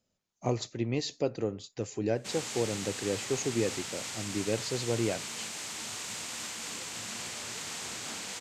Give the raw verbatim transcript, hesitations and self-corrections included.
Els primers patrons de fullatge foren de creació soviètica, amb diverses variants.